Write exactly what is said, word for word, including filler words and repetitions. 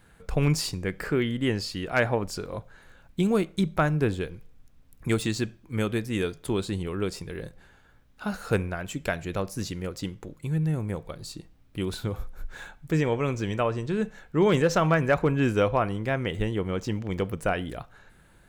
通勤的刻意练习爱好者哦。因为一般的人，尤其是没有对自己的做的事情有热情的人，他很难去感觉到自己没有进步，因为那又没有关系。比如说，不行，我不能指名道姓，就是如果你在上班，你在混日子的话，你应该每天有没有进步你都不在意啊。